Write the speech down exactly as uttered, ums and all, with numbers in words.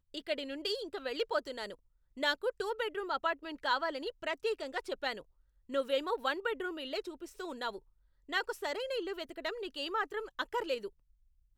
ఇక్కడి నుండి ఇంక వెళ్ళిపోతున్నాను. నాకు టూ బెడ్రూమ్ అపార్ట్మెంట్ కావాలని ప్రత్యేకంగా చెప్పాను, నువ్వేమో వన్ బెడ్రూమ్ ఇళ్ళే చూపిస్తూ ఉన్నావు. నాకు సరైన ఇల్లు వెతకటం నీకేమాత్రం అక్కర్లేదు.